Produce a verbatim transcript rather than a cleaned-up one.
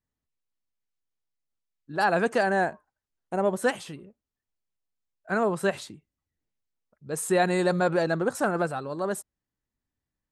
لا على فكره انا انا ما بصيحش، انا ما بصيحش، بس يعني لما ب... لما بيخسر انا بزعل والله. بس